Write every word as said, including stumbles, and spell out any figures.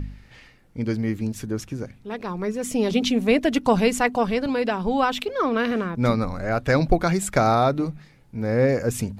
em dois mil e vinte, se Deus quiser. Legal, mas assim, a gente inventa de correr e sai correndo no meio da rua? Acho que não, né, Renato? Não, não, é até um pouco arriscado, né? Assim,